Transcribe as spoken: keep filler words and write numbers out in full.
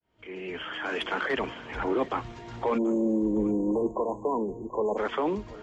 Que al extranjero, a Europa, con el corazón y con la razón.